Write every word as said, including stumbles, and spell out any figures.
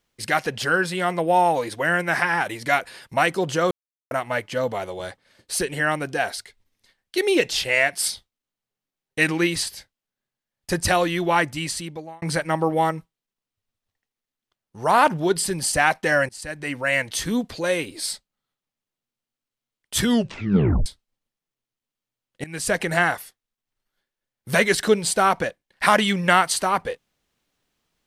He's got the jersey on the wall. He's wearing the hat. He's got Michael Joe, not Mike Joe, by the way, sitting here on the desk. Give me a chance, at least, to tell you why D C belongs at number one. Rod Woodson sat there and said they ran two plays. Two plays in the second half. Vegas couldn't stop it. How do you not stop it?